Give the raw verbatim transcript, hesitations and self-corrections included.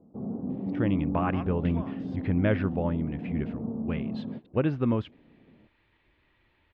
training in bodybuilding, you can measure volume in a few different ways. What is the most